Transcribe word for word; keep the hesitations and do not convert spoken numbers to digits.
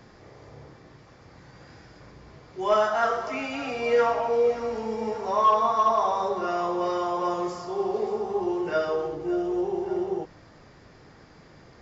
وأطيعوا الله ورسوله